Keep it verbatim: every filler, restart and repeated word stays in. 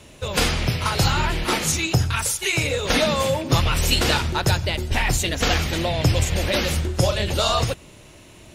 I lie, I cheat, I steal. Yo, mamacita, I got that passion that's lasting long. Los mujeres fall in love with